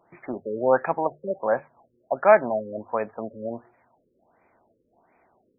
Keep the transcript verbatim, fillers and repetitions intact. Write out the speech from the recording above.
These people were a couple of cyclists, a gardener I employed sometimes.